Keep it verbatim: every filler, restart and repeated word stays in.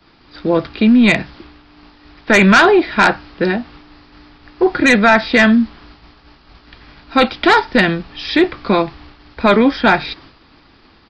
słodkim jest. W tej małej chatce ukrywa się, choć czasem szybko porusza się.